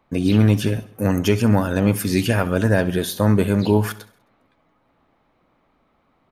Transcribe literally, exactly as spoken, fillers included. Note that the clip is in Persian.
نگیم اینه که اونجا که معلم فیزیک اول دبیرستان بهم گفت